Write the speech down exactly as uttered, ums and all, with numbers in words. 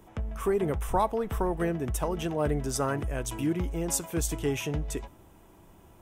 Creating a properly programmed intelligent lighting design adds beauty and sophistication to